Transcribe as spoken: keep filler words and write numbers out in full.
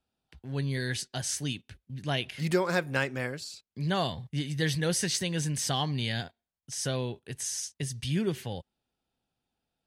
when you're asleep. Like, you don't have nightmares? No, there's no such thing as insomnia. So it's it's beautiful.